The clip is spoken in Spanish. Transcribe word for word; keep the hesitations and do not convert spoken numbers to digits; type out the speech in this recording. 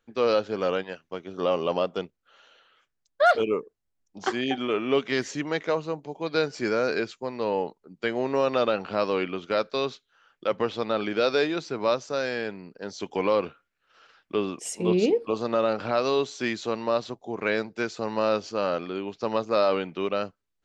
Entonces hacia la araña para que la, la maten. Pero sí, lo, lo que sí me causa un poco de ansiedad es cuando tengo uno anaranjado y los gatos, la personalidad de ellos se basa en, en su color. Los, los, Sí. los anaranjados sí son más ocurrentes, son más, ah, les gusta más la aventura.